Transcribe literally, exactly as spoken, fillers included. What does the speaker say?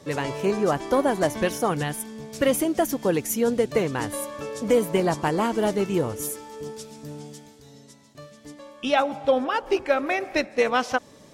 El Evangelio a todas las personas presenta su colección de temas desde la palabra de Dios. Y automáticamente te vas a